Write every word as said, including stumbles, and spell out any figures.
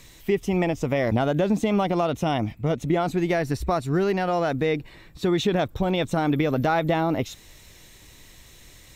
fifteen minutes of air. Now that doesn't seem like a lot of time, but to be honest with you guys, this spot's really not all that big, so we should have plenty of time to be able to dive down,